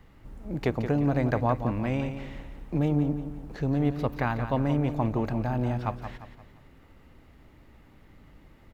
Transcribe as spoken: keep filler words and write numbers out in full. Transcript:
เกี่ยวกับเรื่องมะเร็งแต่ว่าผมไม่ไม่มีคือไม่มีประสบการณ์แล้วก็ไม่มีความรู้ทางด้านนี้ครับ